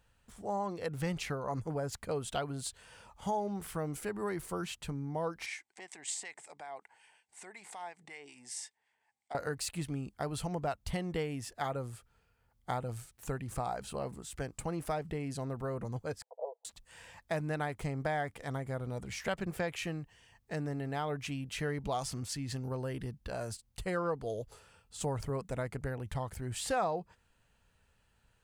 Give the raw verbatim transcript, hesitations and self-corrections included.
long adventure on the West Coast. I was home from February first to March fifth or sixth, about thirty-five days, or excuse me, I was home about ten days out of out of thirty-five. So I've spent twenty-five days on the road on the West Coast. And then I came back and I got another strep infection and then an allergy cherry blossom season related uh, terrible sore throat that I could barely talk through. So